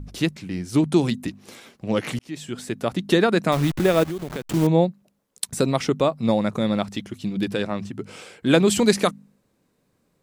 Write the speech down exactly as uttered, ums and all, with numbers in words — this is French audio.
inquiète les autorités. On va cliquer sur cet article qui a l'air d'être un replay radio, donc à tout moment, ça ne marche pas. Non, on a quand même un article qui nous détaillera un petit peu. La notion d'escargot